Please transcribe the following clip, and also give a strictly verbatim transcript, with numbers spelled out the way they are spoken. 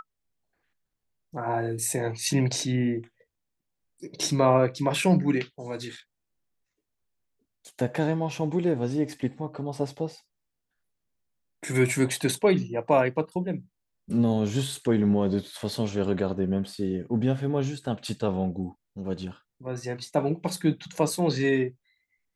Ah, c'est un film qui qui m'a qui m'a chamboulé, on va dire. Qui t'a carrément chamboulé. Vas-y, explique-moi comment ça se passe. Tu veux tu veux que je te spoil? Il y a pas y a pas de problème. Non, juste spoil-moi. De toute façon, je vais regarder, même si. Ou bien fais-moi juste un petit avant-goût, on va dire. Vas-y, un petit avant parce que de toute façon, j'ai